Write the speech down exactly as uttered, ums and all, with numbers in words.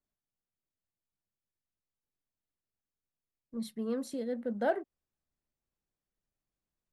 مش بيمشي غير بالضرب.